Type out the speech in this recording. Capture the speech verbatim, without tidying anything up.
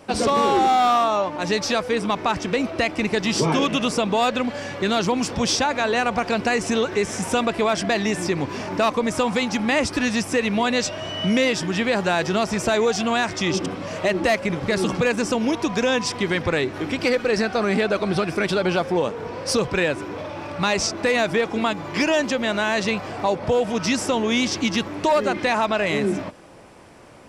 É só... A gente já fez uma parte bem técnica de estudo do sambódromo e nós vamos puxar a galera para cantar esse, esse samba que eu acho belíssimo. Então a comissão vem de mestres de cerimônias mesmo, de verdade. Nosso ensaio hoje não é artístico, é técnico, porque as surpresas são muito grandes que vêm por aí. E o que, que representa no enredo da comissão de frente da Beija-Flor? Surpresa. Mas tem a ver com uma grande homenagem ao povo de São Luís e de toda a terra maranhense.